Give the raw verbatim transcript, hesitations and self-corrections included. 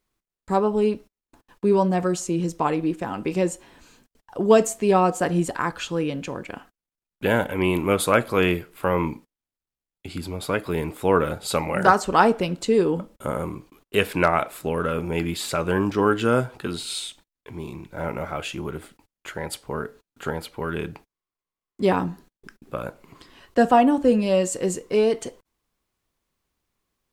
probably we will never see his body be found, because what's the odds that he's actually in Georgia? Yeah, I mean, most likely from, he's most likely in Florida somewhere. That's what I think too. Um, if not Florida, maybe southern Georgia, because, I mean, I don't know how she would have transport transported. Yeah. But the final thing is, is it,